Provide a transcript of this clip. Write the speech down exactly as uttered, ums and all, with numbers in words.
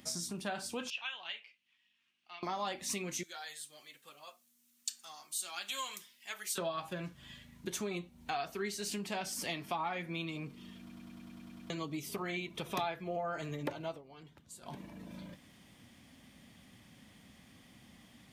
system test, which I like. Um, I like seeing what you guys want me to put up. Um, so I do them every so often, between uh, three system tests and five, meaning then there'll be three to five more, and then another one. So.